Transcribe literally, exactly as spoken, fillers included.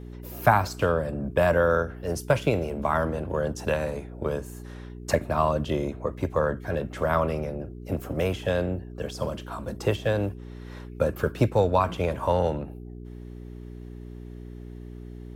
faster and better, and especially in the environment we're in today with technology, where people are kind of drowning in information. There's so much competition. But for people watching at home,